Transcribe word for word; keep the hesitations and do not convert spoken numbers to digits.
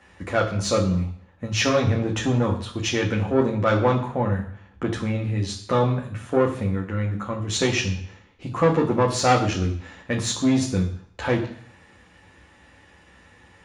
the captain suddenly, and showing him the two notes which he had been holding by one corner between his thumb and forefinger during the conversation. He crumpled them up savagely and squeezed them tight